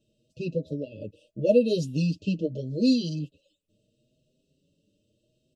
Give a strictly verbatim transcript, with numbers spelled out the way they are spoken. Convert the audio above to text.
people collide, what it is these people believe